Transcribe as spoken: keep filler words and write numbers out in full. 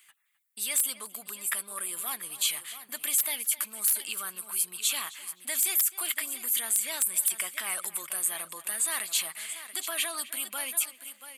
Если бы губы Никанора Ивановича, да приставить к носу Ивана Кузьмича, да взять сколько-нибудь развязности, какая у Балтазара Балтазарыча, да, пожалуй, прибавить